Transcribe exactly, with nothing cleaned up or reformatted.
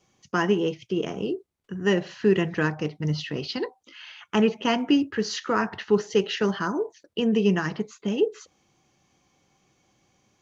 by the F D A, the Food and Drug Administration, and it can be prescribed for sexual health in the United States